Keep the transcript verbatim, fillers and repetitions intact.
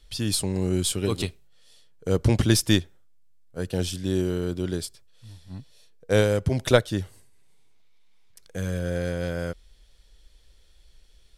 pieds ils sont euh, surélevés. Okay. Euh, pompe lestée avec un gilet euh, de lest. Mmh. Euh, pompe claquée. Euh...